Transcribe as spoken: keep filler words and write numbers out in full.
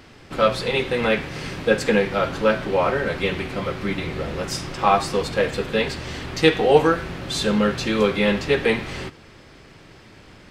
Cups, anything like that's going to uh, collect water and again become a breeding ground. Let's toss those types of things. Tip over, similar to again tipping.